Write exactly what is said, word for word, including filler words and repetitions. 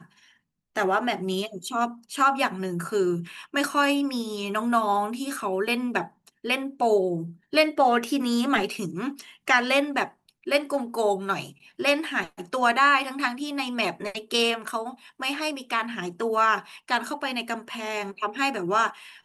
แต่ว่าแบบนี้ชอบชอบอย่างหนึ่งคือไม่ค่อยมีน้องๆที่เขาเล่นแบบเล่นโปรเล่นโปรทีนี้หมายถึงการเล่นแบบเล่นโกงๆหน่อยเล่นหายตัวได้ทั้งๆที่ในแมปในเกมเขาไม่ให้มีการหายตัวการเข้าไปในกำแพงทำให้แบบว่า